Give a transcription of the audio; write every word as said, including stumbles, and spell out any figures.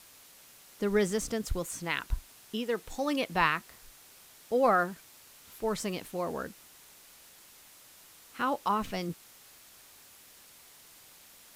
the resistance will snap, either pulling it back or forcing it forward. How often